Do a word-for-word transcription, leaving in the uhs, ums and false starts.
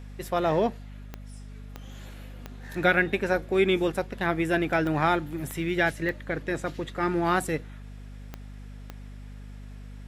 इस वाला हो, गारंटी के साथ कोई नहीं बोल सकता कि हाँ वीज़ा निकाल दूँगा। हाँ सीवी जहाँ सिलेक्ट करते हैं सब कुछ काम वहाँ से